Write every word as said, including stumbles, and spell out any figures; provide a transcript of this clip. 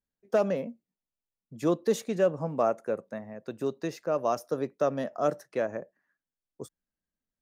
में ज्योतिष की जब हम बात करते हैं, तो ज्योतिष का वास्तविकता में अर्थ क्या है? उस